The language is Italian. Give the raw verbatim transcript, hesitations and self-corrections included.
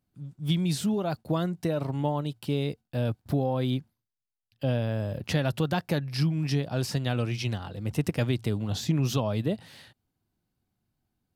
vi misura quante armoniche eh, puoi, eh, cioè la tua D A C aggiunge al segnale originale. Mettete che avete una sinusoide,